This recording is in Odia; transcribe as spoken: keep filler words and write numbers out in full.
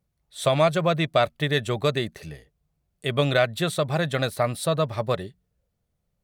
ସମାଜବାଦୀ ପାର୍ଟିରେ ଯୋଗ ଦେଇଥିଲେ ଏବଂ ରାଜ୍ୟସଭାରେ ଜଣେ ସାଂସଦ ଭାବରେ